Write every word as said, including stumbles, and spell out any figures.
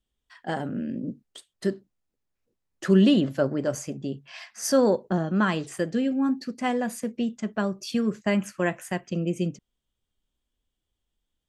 um, to, to live with O C D. So, uh, Miles, do you want to tell us a bit about you? Thanks for accepting this interview.